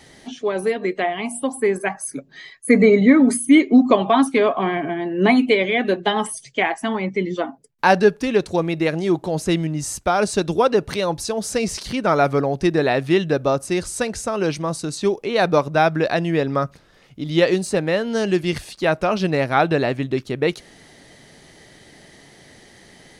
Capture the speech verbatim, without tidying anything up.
choisir des terrains sur ces axes-là. C'est des lieux aussi où qu'on pense qu'il y a un, un intérêt de densification intelligente. Adopté le trois mai dernier au conseil municipal, ce droit de préemption s'inscrit dans la volonté de la ville de bâtir cinq cents logements sociaux et abordables annuellement. Il y a une semaine, le vérificateur général de la Ville de Québec